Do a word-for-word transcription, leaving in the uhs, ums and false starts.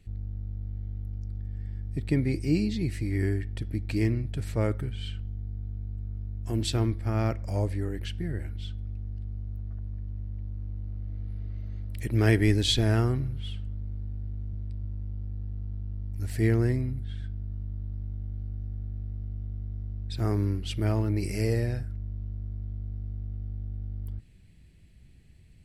it can be easy for you to begin to focus on some part of your experience. It may be the sounds, the feelings, some smell in the air,